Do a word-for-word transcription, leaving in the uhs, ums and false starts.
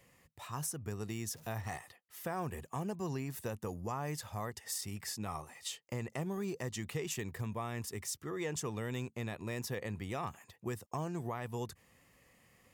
Possibilities ahead. Founded on a belief that the wise heart seeks knowledge. And Emory Education combines experiential learning in Atlanta and beyond with unrivaled